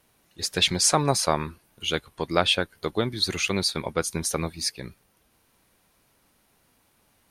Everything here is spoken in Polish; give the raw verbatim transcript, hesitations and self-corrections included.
"Jesteśmy sam na sam!" rzekł Podlasiak, do głębi wzruszony swym obecnym stanowiskiem.